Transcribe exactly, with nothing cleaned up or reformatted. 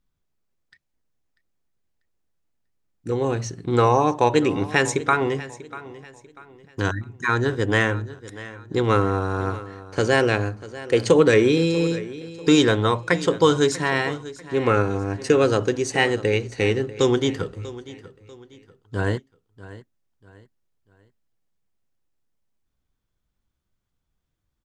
Đúng rồi, nó có cái đỉnh Fansipan ấy. Đấy, cao nhất Việt Nam. Nhưng mà thật ra là cái chỗ đấy tuy là nó cách chỗ tôi hơi xa ấy, nhưng mà chưa bao giờ tôi đi xa như thế, thế nên tôi muốn đi thử. Đấy.